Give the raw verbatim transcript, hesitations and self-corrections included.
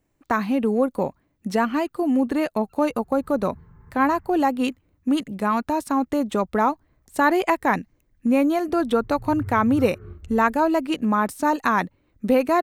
ᱛᱟᱦᱮᱸ ᱨᱩᱣᱟᱹᱲ ᱠᱚ ᱡᱟᱦᱟᱸᱭ ᱠᱚ ᱢᱩᱫᱽᱨᱮ ᱚᱠᱚᱭ ᱚᱠᱚᱭ ᱠᱚᱫᱚ ᱠᱟᱬᱟ ᱠᱚ ᱞᱟᱹᱜᱤᱫ ᱢᱤᱫ ᱜᱟᱣᱛᱟ ᱥᱟᱣᱛᱮ ᱡᱚᱯᱲᱟᱣ, ᱥᱟᱨᱮᱡ ᱟᱠᱟᱱ ᱧᱮᱧᱮᱞ ᱫᱚ ᱡᱚᱛᱚᱠᱷᱚᱱ ᱠᱟᱹᱢᱤ ᱨᱮ ᱞᱟᱜᱟᱣ ᱞᱟᱹᱜᱤᱫ ᱢᱟᱨᱥᱟᱞ ᱟᱨ ᱵᱷᱮᱜᱟᱨ